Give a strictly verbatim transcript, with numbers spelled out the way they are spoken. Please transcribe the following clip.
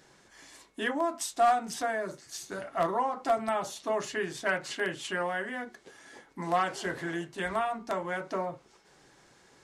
И вот станция рота на сто шестьдесят шесть человек, младших лейтенантов, это